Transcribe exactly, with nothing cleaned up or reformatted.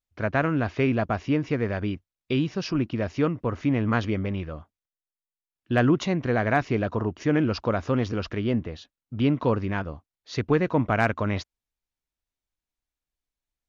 trataron la fe y la paciencia de David, e hizo su liquidación por fin el más bienvenido. La lucha entre la gracia y la corrupción en los corazones de los creyentes, bien coordinado, se puede comparar con esta.